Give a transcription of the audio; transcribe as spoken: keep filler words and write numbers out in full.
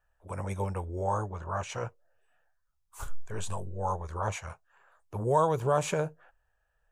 When are we going to war with Russia? There's no war with Russia. The war with Russia